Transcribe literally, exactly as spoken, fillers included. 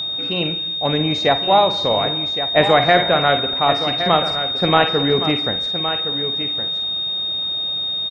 him on the New South Wales side, as I have done over the past six months, to make a real difference. To make a real difference.